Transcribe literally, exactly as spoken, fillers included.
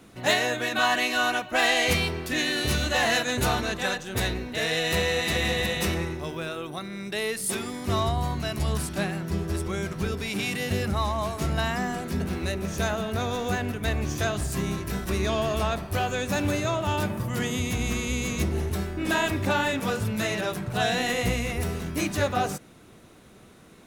Everybody gonna pray to the heavens on the judgment day. Oh well, one day soon all men will stand, his word will be heeded in all the land. Men shall know and men shall see, we all are brothers and we all are free. Mankind was made of clay, each of us